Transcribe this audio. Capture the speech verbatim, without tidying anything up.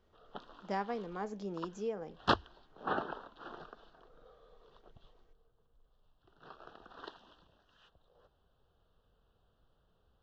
давай на мозги не делай